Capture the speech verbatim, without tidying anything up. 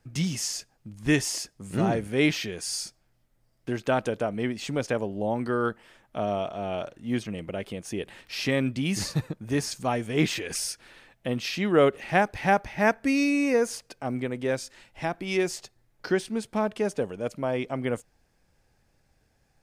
Dies, this, vivacious. Mm. There's dot, dot, dot. Maybe she must have a longer uh, uh, username, but I can't see it. Shandis, this, vivacious. And she wrote, hap, hap, happiest, I'm going to guess, happiest Christmas podcast ever. That's my, I'm going to